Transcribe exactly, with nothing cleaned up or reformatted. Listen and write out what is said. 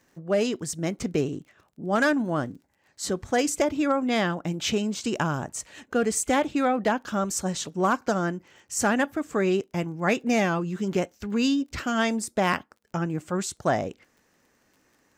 the way it was meant to be, one-on-one. So play Stat Hero now and change the odds. Go to stathero.com slash locked on, sign up for free, and right now you can get three times back on your first play.